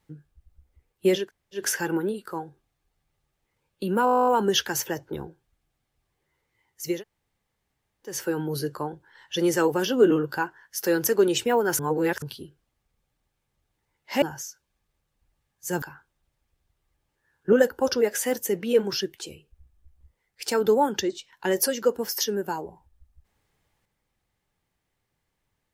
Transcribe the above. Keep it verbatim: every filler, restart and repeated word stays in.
Jerzyk z harmonijką i mała myszka z fletnią. Zwierzęta swoją muzyką, że nie zauważyły Lulka, stojącego nieśmiało na słowo jarki. Hej nas! Zawka. Lulek poczuł, jak serce bije mu szybciej. Chciał dołączyć, ale coś go powstrzymywało.